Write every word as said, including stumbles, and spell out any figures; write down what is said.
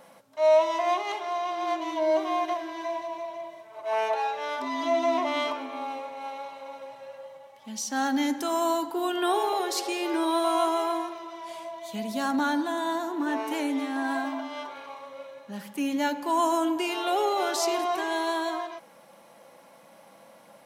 Πιάσανε το κουνό σκηνό, χέρια μαλά ματένια, δαχτύλια κόντιλο σιρτά.